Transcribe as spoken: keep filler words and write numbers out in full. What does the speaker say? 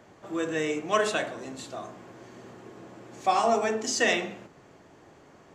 with a motorcycle install. Follow it the same.